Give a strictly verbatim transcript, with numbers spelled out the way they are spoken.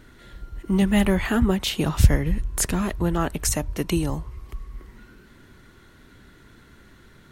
No matter how much he offered, Scott would not accept the deal.